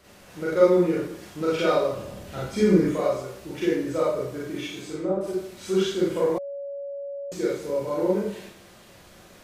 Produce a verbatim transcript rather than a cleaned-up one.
накануне начала активной фазы учений «Запад-две тысячи семнадцать» слышит информацию Министерства обороны